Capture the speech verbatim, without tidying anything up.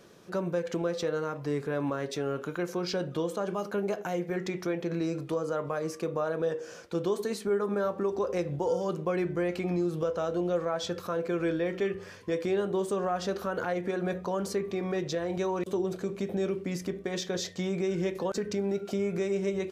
Welcome back to my channel. आप देख रहे हैं माय चैनल क्रिकेट फुर्सत। दोस्तों आज बात करेंगे आईपीएल टी ट्वेंटी लीग दो हज़ार बाईस के बारे में। तो दोस्तों इस वीडियो में आप लोग को एक बहुत बड़ी ब्रेकिंग न्यूज़ बता दूंगा राशिद खान के रिलेटेड। यकीनन दोस्तों राशिद खान आईपीएल में कौन सी टीम में जाएंगे और तो उनको कितने रुपीस की पेशकश की गई है, कौन सी टीम ने की गई है,